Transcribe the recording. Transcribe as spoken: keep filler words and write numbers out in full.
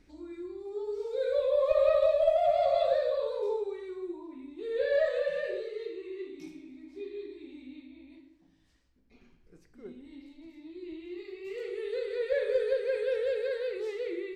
It's good.